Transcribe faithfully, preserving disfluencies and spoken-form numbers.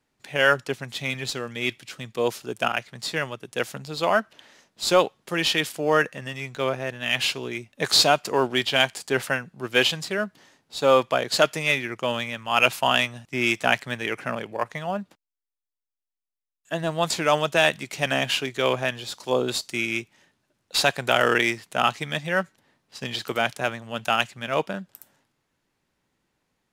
compare different changes that were made between both of the documents here and what the differences are. So pretty straightforward, and then you can go ahead and actually accept or reject different revisions here. So by accepting it, you're going and modifying the document that you're currently working on. And then once you're done with that, you can actually go ahead and just close the secondary document here. So then you just go back to having one document open.